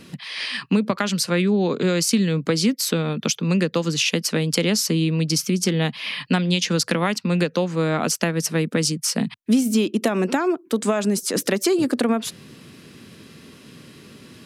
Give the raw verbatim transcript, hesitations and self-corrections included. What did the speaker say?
Мы покажем свою э, сильную позицию, то, что мы готовы защищать свои интересы, и мы действительно, нам нечего скрывать, мы готовы отстаивать свои позиции. Везде, и там, и там. Тут важность стратегии, которую мы обсуждаем.